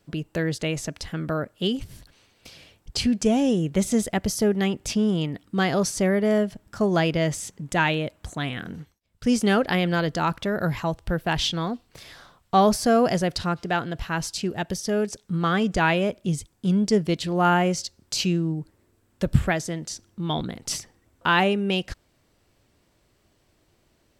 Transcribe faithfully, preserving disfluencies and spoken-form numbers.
be Thursday, September eighth. Today, this is episode nineteen, my ulcerative colitis diet plan. Please note, I am not a doctor or health professional. Also, as I've talked about in the past two episodes, my diet is individualized to the present moment. I make